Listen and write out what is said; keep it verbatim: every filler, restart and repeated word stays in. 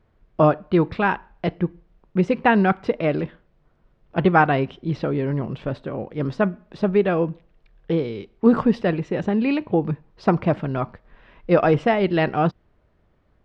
Og det er jo klart, at du, hvis ikke der er nok til alle, og det var der ikke i Sovjetunionens første år, jamen så, så vil der jo øh, udkrystallisere sig en lille gruppe, som kan få nok. Øh, og især et land også,